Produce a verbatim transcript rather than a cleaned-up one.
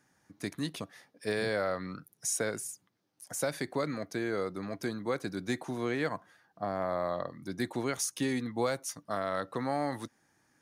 technique. Et euh, ça, ça fait quoi de monter, de monter une boîte et de découvrir, euh, de découvrir ce qu'est une boîte, euh, comment vous